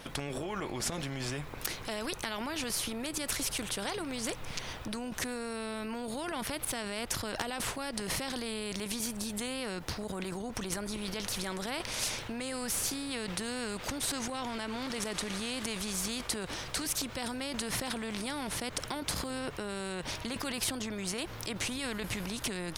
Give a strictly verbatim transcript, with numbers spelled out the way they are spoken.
Ton rôle au sein du musée ? euh, Oui, alors moi je suis médiatrice culturelle au musée. Donc euh, mon rôle en fait ça va être à la fois de faire les, les visites guidées pour les groupes ou les individuels qui viendraient, mais aussi de concevoir en amont des ateliers, des visites, tout ce qui permet de faire le lien en fait entre euh, les collections du musée et puis euh, le public euh,